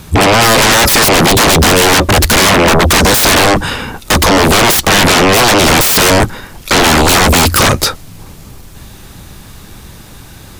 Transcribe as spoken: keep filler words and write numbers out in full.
Minulé relácie sme videli Daniela pred krížom nebo pred Esterom, ako mu vyrozpráva nielen jeho sen, ale aj jeho výklad.